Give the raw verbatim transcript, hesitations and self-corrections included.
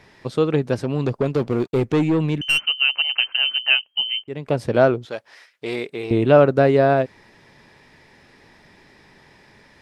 nosotros y te hacemos un descuento, pero he pedido mil, quieren cancelarlo, o sea, eh, eh, la verdad ya